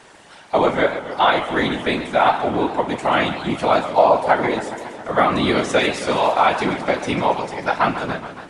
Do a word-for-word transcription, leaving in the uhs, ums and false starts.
However, I really think that Apple will probably try and utilise all carriers around the U S A, so I do expect T-Mobile to get their hand on it.